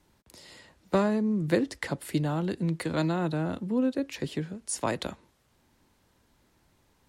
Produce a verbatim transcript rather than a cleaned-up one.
Beim Weltcupfinale in Granada wurde der Tscheche Zweiter.